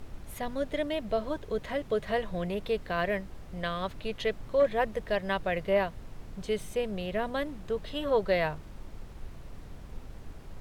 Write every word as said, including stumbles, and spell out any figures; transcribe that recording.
समुद्र में बहुत उथल-पुथल होने के कारण नाव की ट्रिप को रद्द करना पड़ गया, जिससे मेरा मन दुखी हो गया।